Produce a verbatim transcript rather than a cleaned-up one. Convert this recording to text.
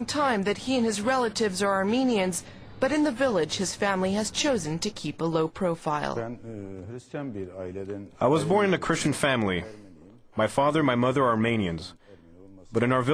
time that he and his relatives are Armenians, but in the village his family has chosen to keep a low profile. I was born in a Christian family. My father and my mother are Armenians, but in our village